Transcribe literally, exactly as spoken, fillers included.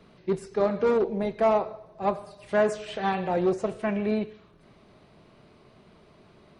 It's going to make a, a fresh and a user-friendly